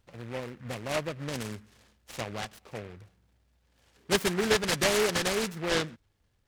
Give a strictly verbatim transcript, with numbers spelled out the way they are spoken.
the love of many shall wax cold. Listen, we live in a day and an age where